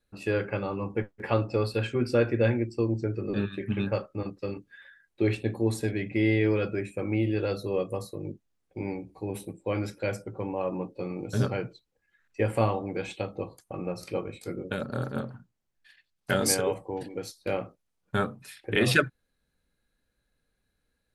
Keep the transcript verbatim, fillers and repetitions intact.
manche, keine Ahnung, Bekannte aus der Schulzeit, die da hingezogen sind und irgendwie Glück Mhm. hatten und dann durch eine große W G oder durch Familie oder so einfach so einen, einen großen Freundeskreis bekommen haben und dann ist Ja, halt die Erfahrung der Stadt doch anders, glaube ich, weil du ja, ja, ja. Ja, mehr safe. aufgehoben bist. Ja, Ja. Ja, ich genau. habe